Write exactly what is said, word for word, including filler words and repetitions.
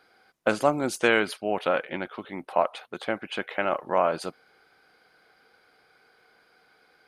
As long as there is water in a cooking pot, the temperature cannot rise above